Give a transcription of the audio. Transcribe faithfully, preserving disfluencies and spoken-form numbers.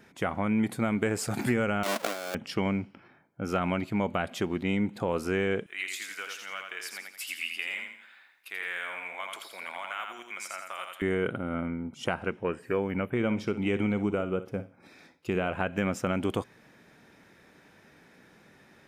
جهان میتونم به حساب بیارم، چون زمانی که ما بچه بودیم تازه یه چیزی داشت میومد به اسم تیوی گیم که اون موقع تو خونه ها نبود، مثلا فقط توی شهر بازی ها و اینا پیدا میشد. یه دونه بود البته که در حد مثلا دو تا